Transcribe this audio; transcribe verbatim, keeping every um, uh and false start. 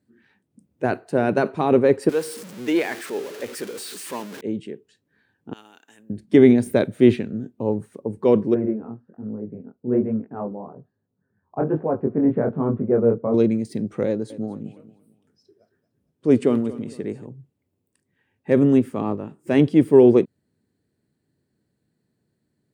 that, uh, that part of Exodus, the actual Exodus from Egypt, uh, and giving us that vision of, of God leading us and leading, leading our lives. I'd just like to finish our time together by leading us in prayer this morning. Please join with me, City Hill. Heavenly Father, thank you for all that